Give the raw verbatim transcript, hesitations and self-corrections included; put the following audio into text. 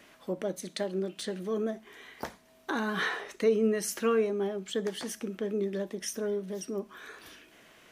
chłopacy czarno-czerwone, a te inne stroje mają przede wszystkim, pewnie dla tych strojów wezmą